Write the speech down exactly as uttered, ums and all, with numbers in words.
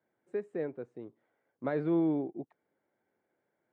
sessenta, assim. Mas o, o